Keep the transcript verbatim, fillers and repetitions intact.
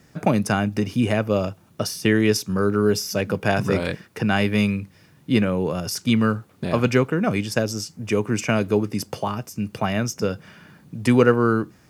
that point in time, did he have a, a serious, murderous, psychopathic, right. conniving, you know, uh, schemer yeah. of a Joker? No, he just has this Joker who's trying to go with these plots and plans to do whatever